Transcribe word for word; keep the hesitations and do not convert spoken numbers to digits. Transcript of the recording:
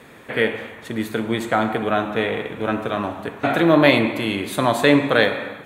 che si distribuisca anche durante, durante la notte. Altri momenti sono sempre